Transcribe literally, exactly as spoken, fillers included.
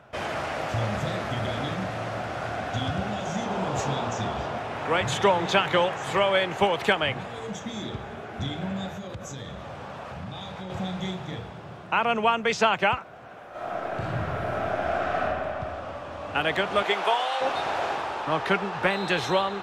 Great strong tackle, throw in forthcoming. Aaron Wan-Bissaka. And a good looking ball. Oh, couldn't bend his run.